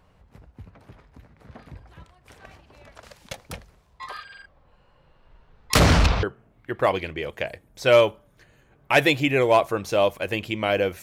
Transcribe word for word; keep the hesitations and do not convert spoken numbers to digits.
You're, you're probably going to be okay. So I think he did a lot for himself. I think he might have